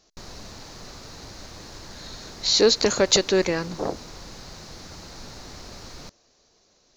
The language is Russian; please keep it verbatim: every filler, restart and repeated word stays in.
сестры хачатурян